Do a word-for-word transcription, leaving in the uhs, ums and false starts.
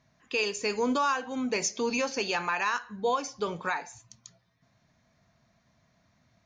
que el segundo álbum de estudio se llamará Boys Don't Cry.